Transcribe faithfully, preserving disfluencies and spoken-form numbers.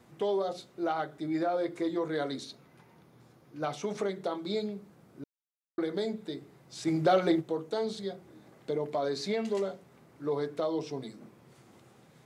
todas las actividades que ellos realizan. Las sufren también, lamentablemente, sin darle importancia, pero padeciéndola los Estados Unidos.